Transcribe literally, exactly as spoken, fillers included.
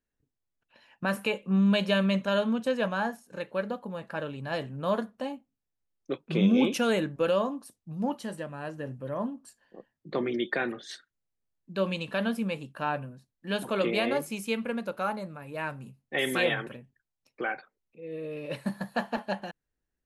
Más que me llamaron muchas llamadas, recuerdo como de Carolina del Norte, Ok. mucho del Bronx, muchas llamadas del Bronx, Dominicanos. dominicanos y mexicanos. Los Ok. colombianos sí siempre me tocaban en Miami, En Miami, siempre. claro. Eh,